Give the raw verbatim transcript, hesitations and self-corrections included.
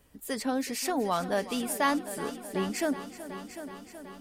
自称是圣王的第三子林圣